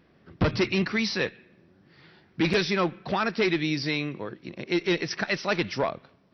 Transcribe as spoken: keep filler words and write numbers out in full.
but to increase it. Because, you know, quantitative easing, or it, it, it's, it's like a drug.